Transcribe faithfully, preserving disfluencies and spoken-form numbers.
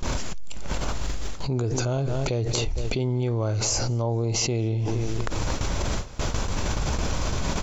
джи ти эй пять пеннивайз новые серии